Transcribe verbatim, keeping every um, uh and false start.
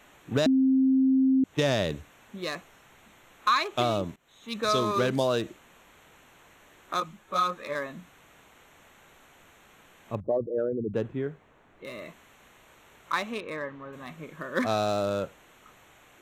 Red dead. Yes. I think um, she goes so Red Molly above Eren. Above Eren in the dead tier? Yeah. I hate Eren more than I hate her. Uh,